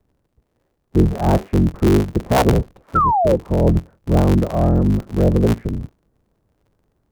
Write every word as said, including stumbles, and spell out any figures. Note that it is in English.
His action proved the catalyst for the so-called Round Arm Revolution.